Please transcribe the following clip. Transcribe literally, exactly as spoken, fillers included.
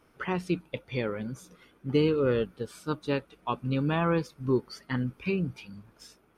impressive appearance, they were the subject of numerous books and paintings.